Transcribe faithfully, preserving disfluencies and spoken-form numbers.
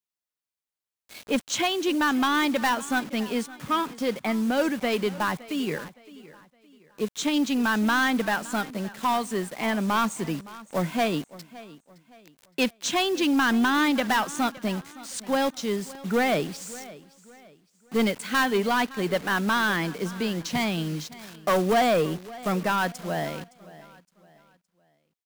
If changing my mind about something is prompted and motivated by fear, if changing my mind about something causes animosity or hate, if changing my mind about something squelches grace, then it's highly likely that my mind is being changed away from God's way.